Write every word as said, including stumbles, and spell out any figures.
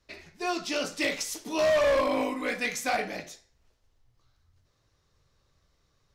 they'll just explode with excitement.